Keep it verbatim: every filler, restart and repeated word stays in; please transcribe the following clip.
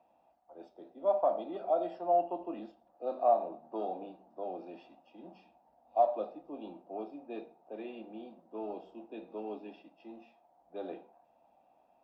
Respectiva familie are și un autoturism. În anul două mii douăzeci și cinci a plătit un impozit de trei mii două sute douăzeci și cinci de lei.